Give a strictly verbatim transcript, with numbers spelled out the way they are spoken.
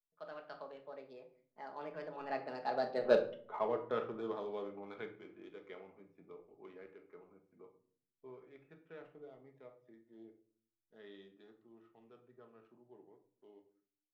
কথাবার্তা হবে পরে গিয়ে। অ্যা অনেকে হয়তো মনে রাখবে না কার বার্থডে বাট খাবারটা আসলে ভালোভাবে মনে রাখবে যে এটা কেমন হয়েছিল, ওই আইটেম কেমন হয়েছিল। তো এক্ষেত্রে আসলে আমি চাচ্ছি যে এই যেহেতু সন্ধ্যার দিকে আমরা শুরু করব, তো